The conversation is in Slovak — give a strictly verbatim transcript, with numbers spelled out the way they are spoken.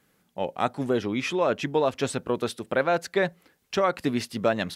O akú väžu išlo a či bola v čase protestu v prevádzke, čo aktivisti Baňam